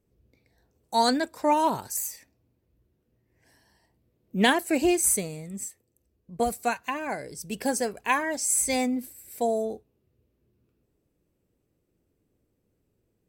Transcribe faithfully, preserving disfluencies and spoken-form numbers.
on the cross. Not for his sins, but for ours, because of our sinful